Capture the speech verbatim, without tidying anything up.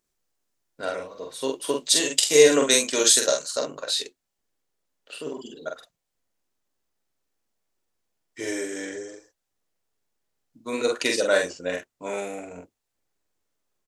なるほど。そそっち系の勉強してたんですか？昔。そういうことじゃなくへえ。文学系じゃないんですね。うーん。